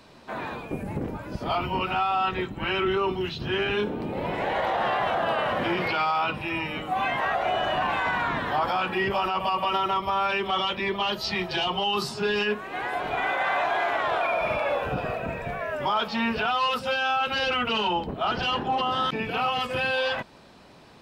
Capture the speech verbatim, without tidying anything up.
Salmonani kweru mushte Nijadi Magadi wana baba na namai Magadi machinja mose Machinja ose anerudo Ajabuwa Machinja ose